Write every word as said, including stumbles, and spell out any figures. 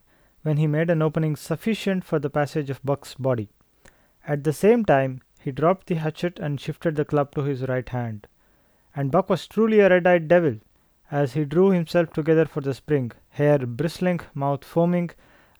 when he made an opening sufficient for the passage of Buck's body. At the same time, he dropped the hatchet and shifted the club to his right hand. And Buck was truly a red-eyed devil, as he drew himself together for the spring, hair bristling, mouth foaming,